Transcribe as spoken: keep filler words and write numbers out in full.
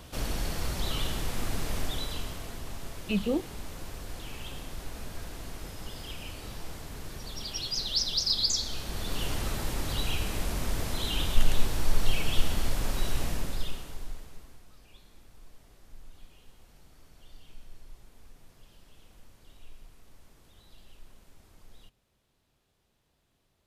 ¿Y tú?